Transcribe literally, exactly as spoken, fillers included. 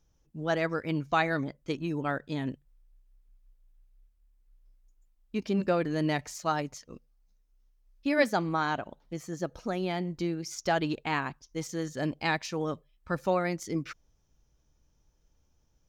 whatever environment that you are in. You can go to the next slide. So here is a model. This is a plan, do, study, act. This is an actual performance improvement